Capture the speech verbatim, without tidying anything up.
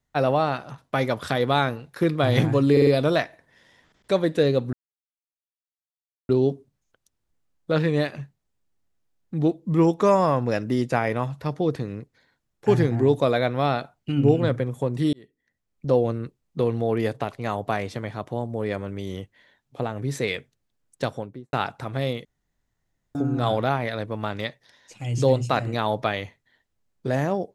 อ่ะแล้วว่าไปกับใครบ้างขึ้นไปอ่าฮะบนเรือนั่นแหละก็ไปเจอกับลูคแล้วทีเนี้ยบรูบรูคก็เหมือนดีใจเนาะถ้าพูดถึงพูดถึงอ่าฮะบรูคก่อนแล้วกันว่าอืมอืมบรูคเนี่ยเป็นคนที่โดนโดนโมเรียตัดเงาไปใช่ไหมครับเพราะว่าโมเรียมันมีพลังพิเศษจากผลปีศาจทำให้อ่คุมเงาได้าอะไรประมาณเนี้ยใช่โดนตัใช่ใช่ดเงาไปแล้ว